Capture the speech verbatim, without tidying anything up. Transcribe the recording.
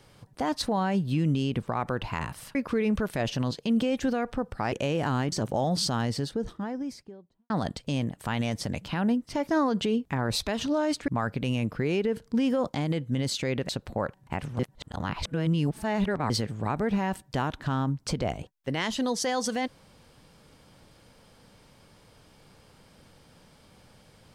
That's why you need Robert Half. Recruiting professionals engage with our proprietary A Is of all sizes with highly skilled talent in finance and accounting, technology, our specialized marketing and creative, legal, and administrative support. At visit robert half dot com today. The national sales event